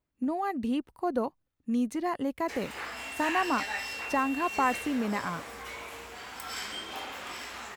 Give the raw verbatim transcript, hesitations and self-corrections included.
ᱱᱚᱣᱟ ᱰᱷᱤᱯ ᱠᱚᱫᱚ ᱱᱤᱡᱮᱨᱟᱜ ᱞᱮᱠᱟᱛᱮ ᱥᱟᱱᱟᱢᱟᱜ ᱪᱟᱸᱜᱟ ᱯᱟᱹᱨᱥᱤ ᱢᱮᱱᱟᱜᱼᱟ ᱾